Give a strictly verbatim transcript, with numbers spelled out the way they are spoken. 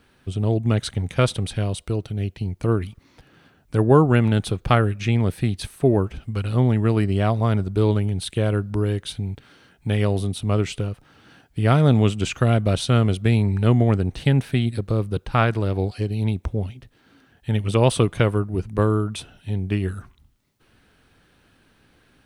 It was an old Mexican customs house built in eighteen thirty. There were remnants of Pirate Jean Lafitte's fort, but only really the outline of the building and scattered bricks and nails and some other stuff. The island was described by some as being no more than ten feet above the tide level at any point, and it was also covered with birds and deer.